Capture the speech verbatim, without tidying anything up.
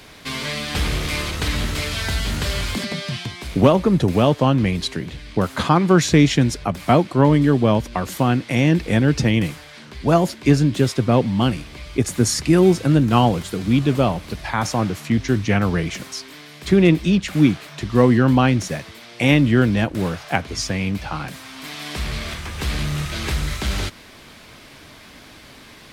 Welcome to Wealth on Main Street, where conversations about growing your wealth are fun and entertaining. Wealth isn't just about money. It's the skills and the knowledge that we develop to pass on to future generations. Tune in each week to grow your mindset and your net worth at the same time.